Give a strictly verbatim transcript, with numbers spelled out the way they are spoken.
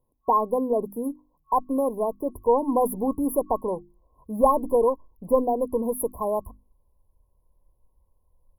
پاگل لڑکی، اپنے ریکٹ کو مضبوطی سے پکڑو، یاد کرو جو میں نے تمہیں سکھایا تھا۔